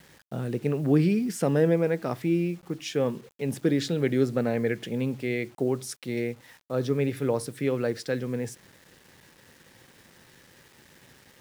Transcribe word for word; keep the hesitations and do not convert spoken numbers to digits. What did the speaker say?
अ, लेकिन वही समय में मैंने काफ़ी कुछ इंस्पिरेशनल वीडियोज़ बनाए मेरे ट्रेनिंग के, कोट्स के, अ, जो मेरी फ़िलॉसफ़ी ऑफ लाइफ़स्टाइल जो मैंने